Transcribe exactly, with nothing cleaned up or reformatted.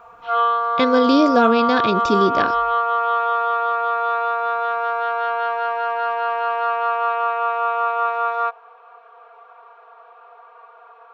Emily, Lorena, and Tillida.